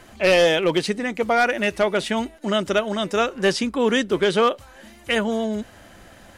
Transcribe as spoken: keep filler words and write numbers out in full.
Eh, lo que sí tienen que pagar en esta ocasión una entrada, una entrada de cinco euritos, que eso es un